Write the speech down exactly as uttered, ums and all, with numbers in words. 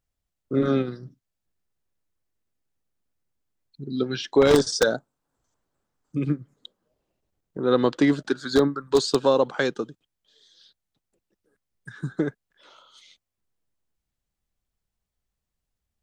امم اللي مش كويسة. اللي لما بتيجي في التلفزيون بنبص في أقرب حيطة دي.